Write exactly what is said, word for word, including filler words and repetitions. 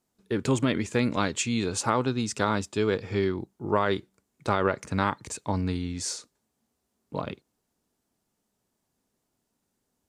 it does make me think, like, Jesus, how do these guys do it who write, direct and act on these, like,